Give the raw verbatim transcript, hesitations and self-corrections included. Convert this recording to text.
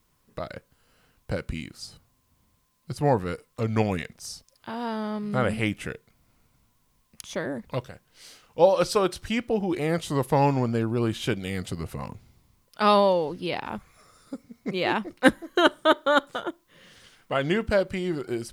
by pet peeves. It's more of an annoyance, um, not a hatred. Sure. Okay. Well, so it's people who answer the phone when they really shouldn't answer the phone. Oh, yeah. Yeah. My new pet peeve is